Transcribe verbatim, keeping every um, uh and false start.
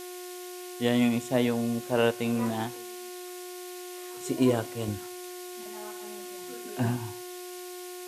'Yan yung isa yung kararating na si iyakin. Ah.